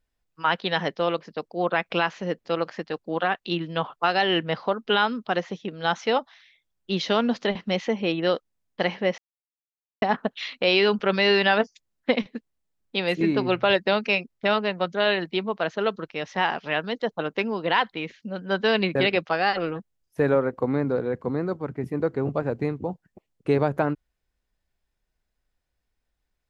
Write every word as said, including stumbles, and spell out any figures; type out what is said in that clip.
máquinas de todo lo que se te ocurra, clases de todo lo que se te ocurra, y nos paga el mejor plan para ese gimnasio. Y yo en los tres meses he ido tres veces, he ido un promedio de una vez y me siento Sí, culpable. Tengo que, tengo que encontrar el tiempo para hacerlo porque, o sea, realmente hasta lo tengo gratis, no, no tengo ni siquiera que pagarlo. se lo recomiendo, le recomiendo porque siento que es un pasatiempo que es bastante